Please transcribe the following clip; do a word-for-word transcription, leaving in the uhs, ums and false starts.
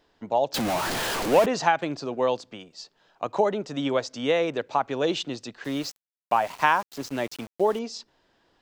Baltimore. What is happening to the world's bees? According to the U S D A, their population has decreased by half since the nineteen forties.